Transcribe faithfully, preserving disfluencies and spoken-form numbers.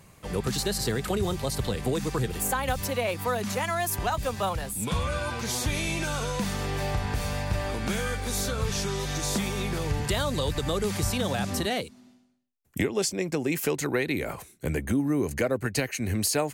No purchase necessary. twenty-one plus to play. Void where prohibited. Sign up today for a generous welcome bonus. Moto Casino. America's social casino. Download the Moto Casino app today. You're listening to Leaf Filter Radio, and the guru of gutter protection himself